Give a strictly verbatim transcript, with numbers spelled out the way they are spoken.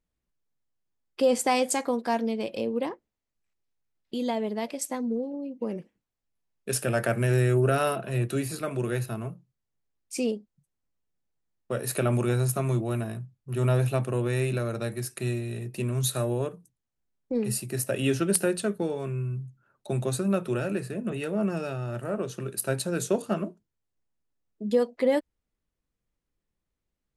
que está hecha con carne de Eura y la verdad que está muy buena. Es que la carne de Eura, eh, tú dices la hamburguesa, ¿no? Sí, Pues es que la hamburguesa está muy buena, ¿eh? Yo una vez la probé y la verdad que es que tiene un sabor que mm, sí que está. Y eso que está hecha con, con cosas naturales, ¿eh? No lleva nada raro, solo está hecha de soja, ¿no? yo creo